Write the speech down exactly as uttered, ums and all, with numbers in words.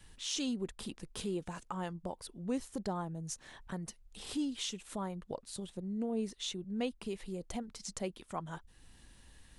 She would keep the key of that iron box with the diamonds, and he should find what sort of a noise she would make if he attempted to take it from her.